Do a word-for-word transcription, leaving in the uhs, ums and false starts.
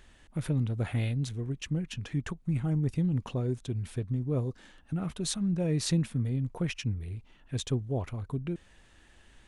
I fell into the hands of a rich merchant, who took me home with him and clothed and fed me well, and after some days sent for me and questioned me as to what I could do.